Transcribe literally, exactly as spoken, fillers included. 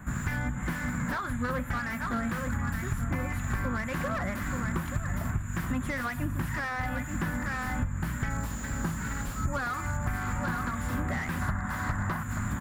That was really fun, actually. That was really fun, actually. Pretty good. Pretty good. Make sure to like and subscribe. Like and subscribe. Well, well, I'll see you guys.